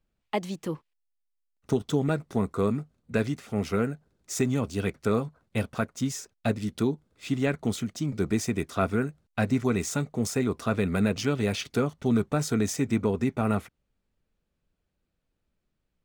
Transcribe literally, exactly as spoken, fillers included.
Advito. Pour tourmag point com, David Franjeul, Senior Director, Air Practice, Advito, filiale consulting de B C D Travel, a dévoilé cinq conseils aux travel managers et acheteurs pour ne pas se laisser déborder par l'inflation.